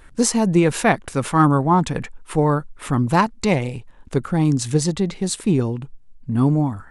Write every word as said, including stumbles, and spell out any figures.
This had the effect the farmer wanted, for from that day the cranes visited his field no more.